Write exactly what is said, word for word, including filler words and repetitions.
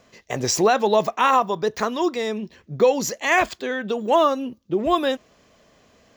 And this level of Ava Betanugim goes after the one, the woman,